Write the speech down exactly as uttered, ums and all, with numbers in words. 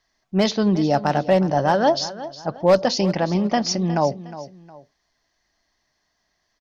Més d'un dia per aprendre dades, la quota s'incrementa en cent nou.